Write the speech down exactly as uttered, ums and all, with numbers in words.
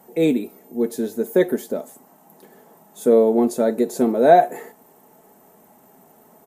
eighty, which is the thicker stuff. So once I get some of that,